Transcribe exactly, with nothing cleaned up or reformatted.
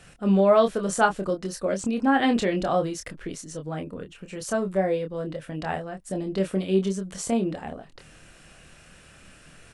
A moral philosophical discourse need not enter into all these caprices of language, which are so variable in different dialects and in different ages of the same dialect.